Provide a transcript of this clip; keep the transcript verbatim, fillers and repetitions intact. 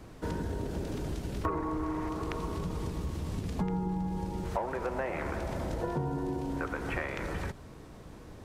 Only the names have been changed.